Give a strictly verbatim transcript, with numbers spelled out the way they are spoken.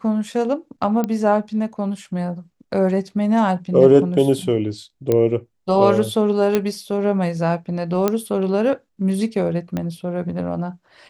Konuşalım ama biz Alp'inle konuşmayalım. Öğretmeni Alp'inle Öğretmeni konuşsun. söylesin. Doğru. Doğru Doğru. soruları biz soramayız Alp'ine. Doğru soruları müzik öğretmeni sorabilir ona.